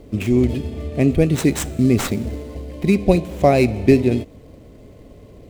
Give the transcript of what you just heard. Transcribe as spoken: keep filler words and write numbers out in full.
Jude and twenty-six missing. three point five billion